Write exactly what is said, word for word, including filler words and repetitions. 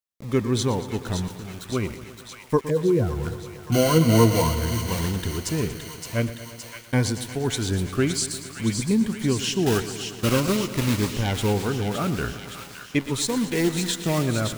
good results will come from its waiting. For every hour, more and more water is running to its aid, and as its forces increase, we begin to feel sure that although it can neither pass over nor under, it will someday be strong enough